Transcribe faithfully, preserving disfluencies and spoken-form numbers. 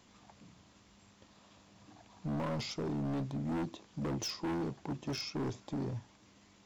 маша и медведь большое путешествие